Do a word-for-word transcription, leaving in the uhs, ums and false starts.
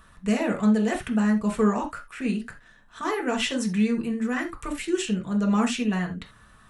There, on the left bank of a rock creek, high rushes grew in rank profusion on the marshy land.